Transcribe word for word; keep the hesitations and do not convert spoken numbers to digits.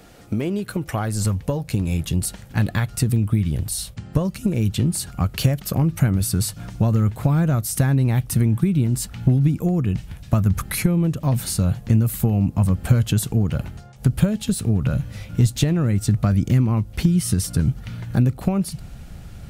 mainly comprises of bulking agents and active ingredients. Bulking agents are kept on premises, while the required outstanding active ingredients will be ordered by the procurement officer in the form of a purchase order. The purchase order is generated by the M R P system, and the quantity